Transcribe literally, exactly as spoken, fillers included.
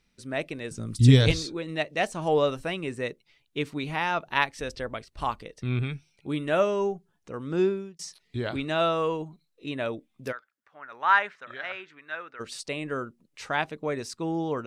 mechanisms. To, yes. And when that, that's a whole other thing is that if we have access to everybody's pocket, mm-hmm. we know their moods. Yeah. We know, you know, their point of life, their yeah. age. We know their standard traffic way to school or